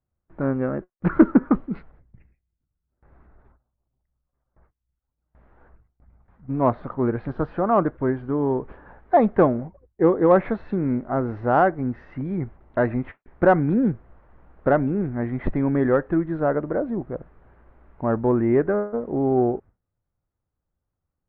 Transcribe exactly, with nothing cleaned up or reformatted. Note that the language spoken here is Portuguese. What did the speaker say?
Tânia. Nossa, a coleira é sensacional depois do. É, então, eu, eu acho assim, a zaga em si, a gente, pra mim, pra mim, a gente tem o melhor trio de zaga do Brasil, cara. Com a Arboleda, o